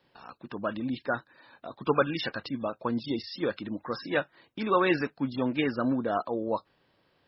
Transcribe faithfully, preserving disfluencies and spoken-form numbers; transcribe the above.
uh, kutobadilika uh, kutobadilisha katiba kwa njia isiyo ya kidemokrasia ili waweze kujiongeza muda wa